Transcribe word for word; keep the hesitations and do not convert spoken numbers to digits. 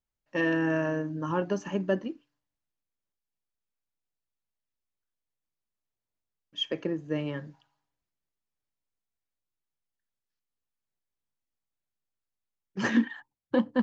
آه النهارده صحيت بدري. مش فاكر ازاي يعني.